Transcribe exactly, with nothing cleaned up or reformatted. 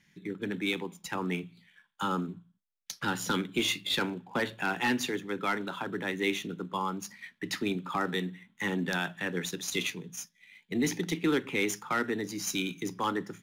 you're going to be able to tell me um, uh, some issue, some que uh, answers regarding the hybridization of the bonds between carbon and uh, other substituents. In this particular case, carbon, as you see, is bonded to